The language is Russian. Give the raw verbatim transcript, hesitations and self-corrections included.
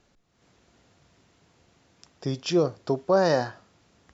ты че тупая